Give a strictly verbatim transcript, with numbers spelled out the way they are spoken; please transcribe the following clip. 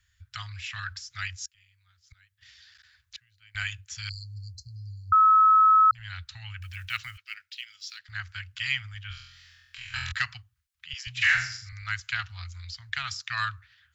dumb Sharks Knights game last night, Tuesday night. Uh, maybe not totally, but they're definitely the better team in the second half of that game, and they just had a couple easy chances and nice capitalize on them. So I'm kind of scarred